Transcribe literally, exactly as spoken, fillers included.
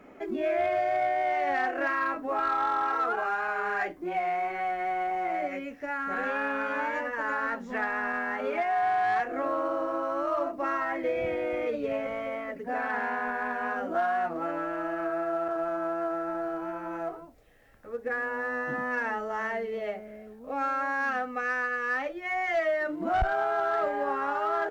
Не работней хожая ру болеет голова. В голове о моей